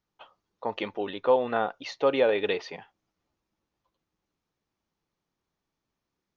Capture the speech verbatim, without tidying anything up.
con quien publicó una "Historia de Grecia".